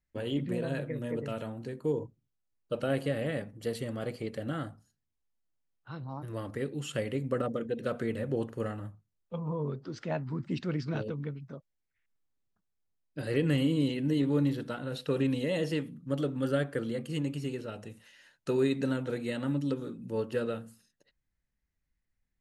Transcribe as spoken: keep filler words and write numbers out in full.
भाई इतने मेरा लंबे मैं करते थे। बता रहा हूँ देखो, पता है क्या है, जैसे हमारे खेत है ना, हाँ हाँ। वहां पे उस साइड एक बड़ा बरगद का पेड़ है, बहुत पुराना। ओह, तो उसके बाद भूत की स्टोरी सुनाते तो होंगे फिर तो। अरे नहीं नहीं, वो नहीं सुता स्टोरी नहीं है ऐसे, मतलब मजाक कर लिया किसी ने किसी के साथ ही। तो वो इतना डर गया ना, मतलब बहुत ज्यादा।